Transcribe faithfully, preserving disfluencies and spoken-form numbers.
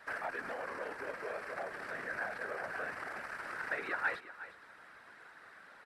I didn't know what a road was, but I was thinking that's the one thing. Maybe a high school.